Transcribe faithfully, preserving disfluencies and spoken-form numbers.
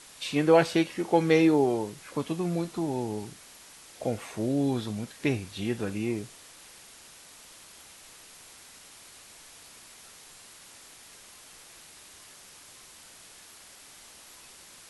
Assistindo, eu achei que ficou meio... Ficou tudo muito confuso, muito perdido ali.